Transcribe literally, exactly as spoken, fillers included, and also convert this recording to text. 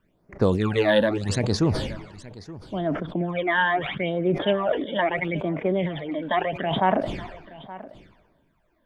To geurea erabil dezakezu. Bueno, pues como bien has eh, dicho, la verdad que la intención es, es intentar retrasar